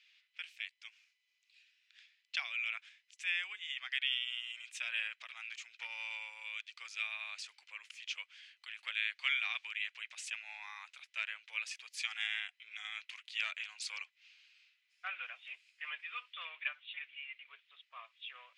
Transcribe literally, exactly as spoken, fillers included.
Perfetto. Ciao, allora, se vuoi magari iniziare parlandoci un po' di cosa si occupa l'ufficio con il quale collabori e poi passiamo a trattare un po' la situazione in Turchia e non solo. Allora, sì, prima di tutto grazie di, di questo spazio.